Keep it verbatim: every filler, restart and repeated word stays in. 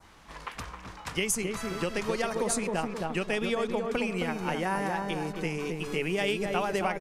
Jaycee, yo tengo ya las cositas. Yo te vi hoy con Plinia allá, este, y te vi ahí que estaba de vacaciones.